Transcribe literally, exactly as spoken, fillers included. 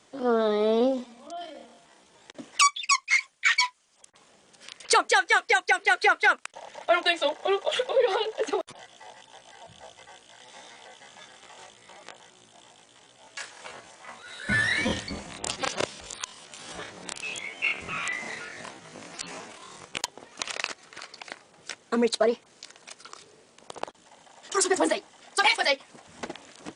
Oi. Jump, jump, jump, jump, jump, jump, jump, jump. I don't think so. I don't, oh my god. I'm rich, buddy. First Wednesday. So next Wednesday.